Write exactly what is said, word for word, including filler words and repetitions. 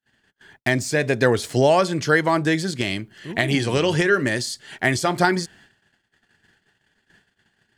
and said that there was flaws in Trayvon Diggs' game, Ooh. and he's a little hit or miss, and sometimes